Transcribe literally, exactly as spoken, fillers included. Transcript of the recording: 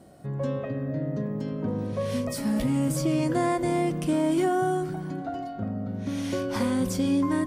저르진 않을게요. 하지만